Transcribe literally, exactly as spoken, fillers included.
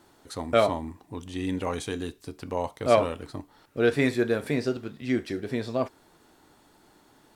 Liksom, ja. som, och Gene drar sig lite tillbaka. Ja. Sådär, liksom. Och det finns ju det finns ute på YouTube. Det finns sådana